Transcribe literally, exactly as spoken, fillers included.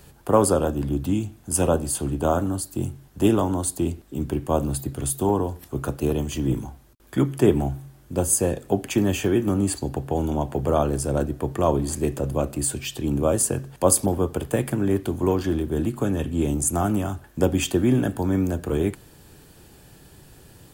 Prav zaradi ljudi, zaradi solidarnosti, delavnosti in pripadnosti prostoru, v katerem živimo. Kljub temu, da se občine še vedno nismo popolnoma pobrale zaradi poplav iz leta dva tisoč triindvajset, pa smo v preteklem letu vložili veliko energije in znanja, da bi številne pomembne projekte